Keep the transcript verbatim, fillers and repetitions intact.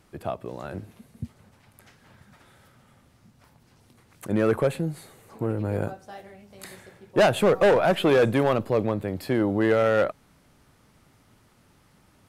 the top of the line. Any other questions? Where am I at? Website or anything, just if people yeah, sure. Oh, actually, I do want to plug one thing too. We are